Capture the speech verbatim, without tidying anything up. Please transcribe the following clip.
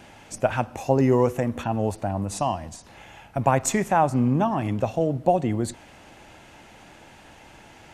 that had polyurethane panels down the sides. And by two thousand nine, the whole body was